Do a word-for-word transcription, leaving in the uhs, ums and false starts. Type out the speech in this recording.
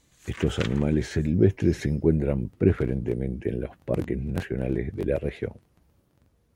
Estos animales silvestres se encuentran preferentemente en los parques nacionales de la región.